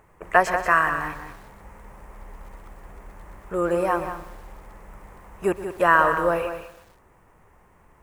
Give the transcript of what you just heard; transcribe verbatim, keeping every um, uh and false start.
ราชการไงรู้หรือยังหยุดหยุดยาวด้วย